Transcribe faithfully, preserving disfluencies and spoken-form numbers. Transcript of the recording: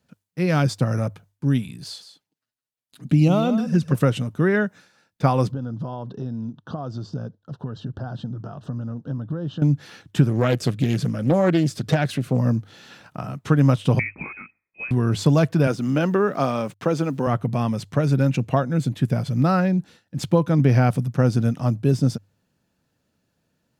A I startup Breeze. Beyond what? his professional career, Tal has been involved in causes that, of course, you're passionate about, from immigration to the rights of gays and minorities to tax reform, uh, pretty much the whole. Were selected as a member of President Barack Obama's presidential partners in two thousand nine and spoke on behalf of the president on business.